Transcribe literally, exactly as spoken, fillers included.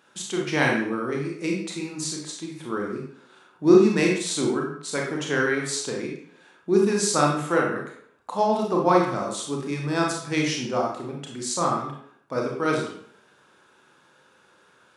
first of January, eighteen sixty-three, William H. Seward, Secretary of State, with his son Frederick, called at the White House with the emancipation document to be signed by the President.